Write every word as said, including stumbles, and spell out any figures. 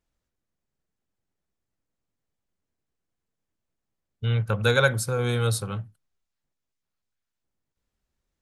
مم. طب ده جالك بسبب ايه مثلا؟